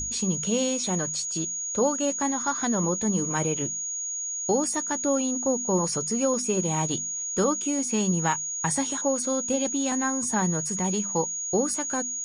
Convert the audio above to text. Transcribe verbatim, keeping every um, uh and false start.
市に経営者の父、陶芸家の母のもとに生まれる。大阪桐蔭高校卒業生であり、同級生には朝日放送テレビアナウンサーの津田里穂、大阪